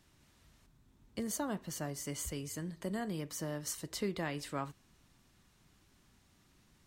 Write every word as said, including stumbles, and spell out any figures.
In some episodes this season, the nanny observes for two days rather